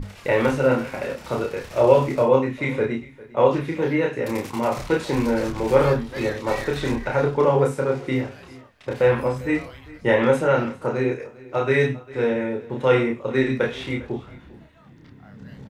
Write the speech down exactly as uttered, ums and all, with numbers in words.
يعني مثلا قواضي قواضي الفيفا دي قواضي الفيفا ديت يعني ما اعتقدش ان مجرد يعني ما اعتقدش ان اتحاد الكرة هو السبب فيها. انت فاهم قصدي؟ يعني مثلا قضية قضية آه، بوطيب، قضية باتشيكو،